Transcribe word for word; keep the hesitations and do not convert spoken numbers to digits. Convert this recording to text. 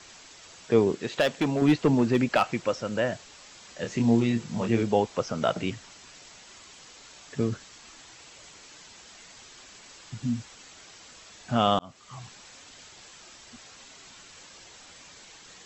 तो इस टाइप की मूवीज तो मुझे भी काफी पसंद है, ऐसी मूवीज मुझे भी बहुत पसंद आती है। तो हाँ